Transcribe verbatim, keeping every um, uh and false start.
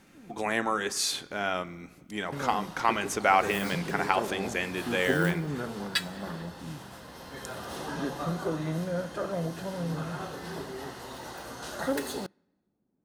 glamorous, um, you know, com comments about him and kind of how things ended there. And